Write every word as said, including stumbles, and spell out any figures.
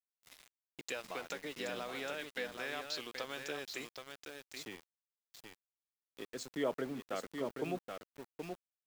y te das vale, cuenta que ya la vida depende la vida absolutamente, depende de, absolutamente ti. de ti. Sí, sí. Eso te iba a preguntar, te iba a preguntar ¿cómo, cómo